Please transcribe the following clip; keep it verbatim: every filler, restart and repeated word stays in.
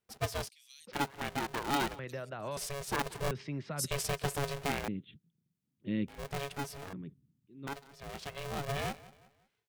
As pessoas que vai ter uma ideia da hora, assim, sabe? Essa questão de internet. É, que muita gente pensa, mas não, se eu cheguei lá, né?